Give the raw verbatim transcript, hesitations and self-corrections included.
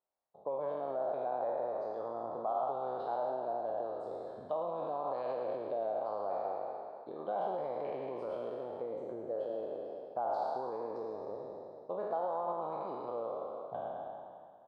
Professional রাতে গান গাইতে হচ্ছে, যখন আমাকে বাধ্য হয়ে সারাদিন গান গাইতে হচ্ছে, তখন হয়তো আমার দেখা যায় এটা ভালো লাগে। ওটা আসলে হ্যাঁ ঠিক বলছে, আসলে এরকম ক্রিয়েটিভিটিটা আসলে কাজ করে নিজের মধ্যে। তবে তাও আমার মনে হয় কি ধরো